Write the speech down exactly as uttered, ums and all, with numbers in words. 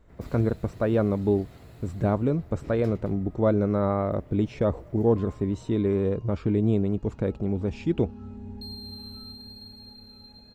конверт постоянно был сдавлен, постоянно там буквально на плечах у Роджерса висели наши линейные, не пуская к нему защиту.